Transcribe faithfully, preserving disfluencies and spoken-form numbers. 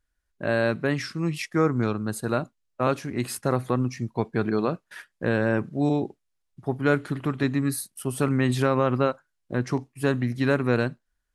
Ee, ben şunu hiç görmüyorum mesela. Daha çok eksi taraflarını çünkü kopyalıyorlar. Ee, bu popüler kültür dediğimiz sosyal mecralarda e, çok güzel bilgiler veren,